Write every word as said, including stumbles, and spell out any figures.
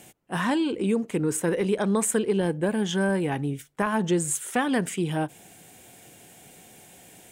هل يمكن أستاذ إلي أن نصل إلى درجة يعني تعجز فعلا فيها